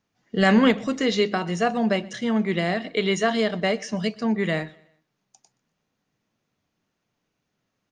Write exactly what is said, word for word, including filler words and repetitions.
L'amont est protégé par des avant-becs triangulaires et les arrière-becs sont rectangulaires.